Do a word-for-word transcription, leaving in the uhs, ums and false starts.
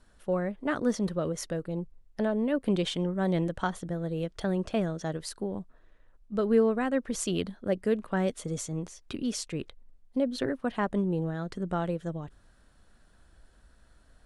four. Not listen to what was spoken, and on no condition run in the possibility of telling tales out of school. But we will rather proceed, like good quiet citizens, to East Street, and observe what happened meanwhile to the body of the watch.